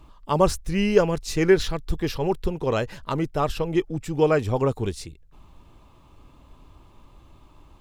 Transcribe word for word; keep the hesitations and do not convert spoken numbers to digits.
আমার স্ত্রী আমার ছেলের স্বার্থকে সমর্থন করায় আমি তার সঙ্গে উঁচু গলায় ঝগড়া করেছি।